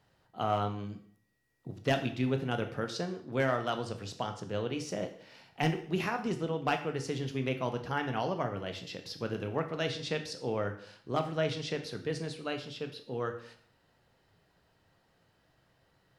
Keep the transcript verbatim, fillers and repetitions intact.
um, that we do with another person, where our levels of responsibility sit. And we have these little micro decisions we make all the time in all of our relationships, whether they're work relationships or love relationships or business relationships or